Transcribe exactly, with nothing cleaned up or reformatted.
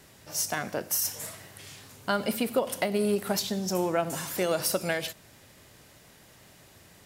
standards. Um, if you've got any questions or um, feel a sudden urge